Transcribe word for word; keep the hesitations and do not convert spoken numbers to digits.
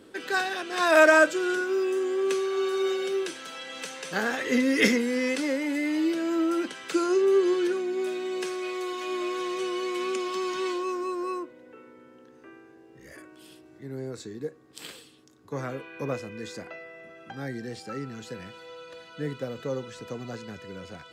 必ず会いに行くよ。井上陽水で小春おばさんでした。マギでした。いいね押してね。できたら登録して友達になってください。